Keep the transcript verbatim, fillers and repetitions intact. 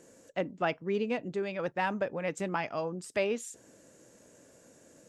and like reading it and doing it with them, but when it's in my own space,